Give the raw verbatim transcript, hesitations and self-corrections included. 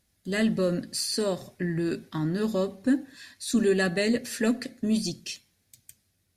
L'album sort le en Europe sous le label Flock Music.